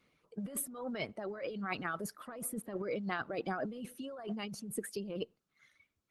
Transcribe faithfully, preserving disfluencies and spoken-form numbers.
this moment that we're in right now, this crisis that we're in that right now, it may feel like nineteen sixty-eight.